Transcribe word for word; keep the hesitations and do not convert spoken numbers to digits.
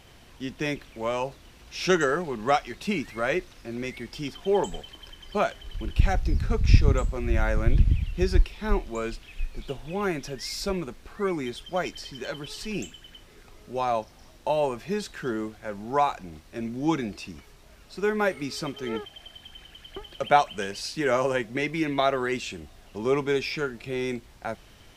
You'd think, well, sugar would rot your teeth, right? And make your teeth horrible. But when Captain Cook showed up on the island, his account was that the Hawaiians had some of the pearliest whites he'd ever seen, while all of his crew had rotten and wooden teeth. So there might be something about this, you know, like maybe in moderation. A little bit of sugar cane after